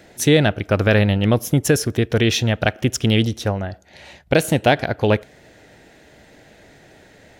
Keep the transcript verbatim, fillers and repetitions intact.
Napríklad verejné nemocnice sú tieto riešenia prakticky neviditeľné. Presne tak, ako lek-